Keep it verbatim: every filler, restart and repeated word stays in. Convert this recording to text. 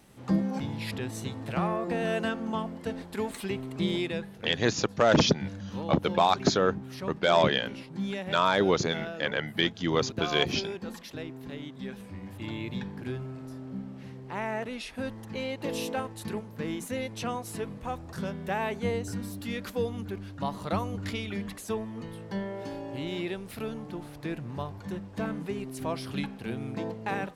In his suppression of the Boxer Rebellion, Nye was in an ambiguous position. Er ist heute in der Stadt, drum weiss ich die Chance packen. Der Jesus tut Wunder, mach kranke Leute gesund. Ihrem Freund auf der Matte, dem wird's fast chli trümmelig. Er